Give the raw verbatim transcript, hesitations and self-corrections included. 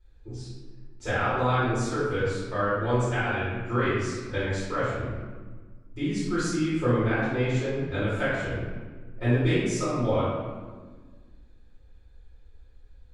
To outline and surface are at once added grace and expression. These proceed from imagination and affection, and abate somewhat